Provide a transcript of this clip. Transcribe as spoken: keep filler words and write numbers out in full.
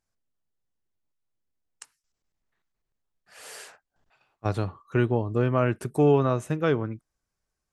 맞아. 그리고 너의 말을 듣고 나서 생각해 보니까